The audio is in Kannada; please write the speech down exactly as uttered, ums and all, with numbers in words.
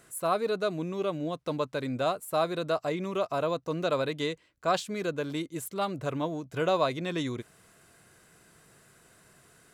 ಸಾವಿರದ ಮುನ್ನೂರ ಮೂವತ್ತೊಂಬತ್ತರಿಂದ ಸಾವಿರದ ಐನೂರ ಅರವತ್ತೊಂದರವರೆಗೆ ಕಾಶ್ಮೀರದಲ್ಲಿ ಇಸ್ಲಾಂ ಧರ್ಮವು ದೃಢವಾಗಿ ನೆಲೆಯೂರಿತು.